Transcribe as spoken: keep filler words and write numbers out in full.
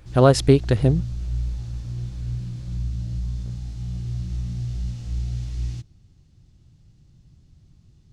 Shall I speak to him?